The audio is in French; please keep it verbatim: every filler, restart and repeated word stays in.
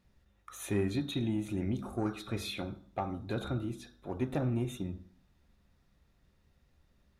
Ces utilisent les micro-expressions parmi d'autres indices pour déterminer si une